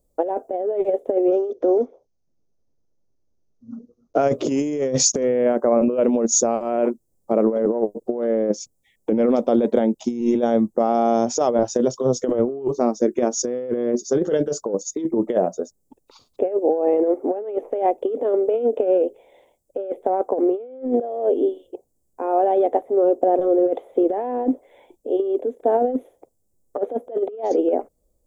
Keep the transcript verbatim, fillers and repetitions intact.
Hola Pedro, yo estoy bien, ¿y tú? Aquí, este, acabando de almorzar para luego, pues, tener una tarde tranquila, en paz, ¿sabes? Hacer las cosas que me gustan, hacer quehaceres, hacer diferentes cosas. ¿Y tú qué haces? Qué bueno. Bueno, yo estoy aquí también, que eh, estaba comiendo y ahora ya casi me voy para la universidad y tú sabes, cosas del día a día.